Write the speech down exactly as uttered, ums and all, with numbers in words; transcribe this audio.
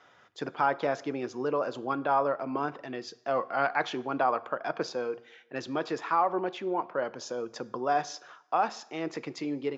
to the podcast, giving as little as one dollar a month and as or actually one dollar per episode, and as much as however much you want per episode to bless us and to continue getting